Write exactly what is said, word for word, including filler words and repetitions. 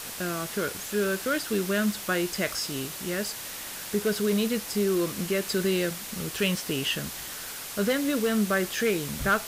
uh, first we went by taxi, yes, because we needed to get to the train station. Then we went by train. That